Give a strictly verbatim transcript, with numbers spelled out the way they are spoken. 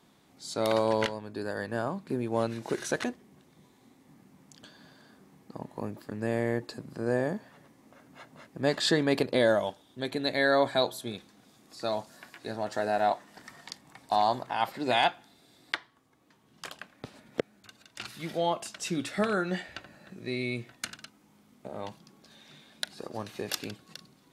So I'm going to do that right now. Give me one quick second. I'm going from there to there. And make sure you make an arrow. Making the arrow helps me. So if you guys want to try that out. Um, after that, you want to turn the, uh oh, it's at one fifty.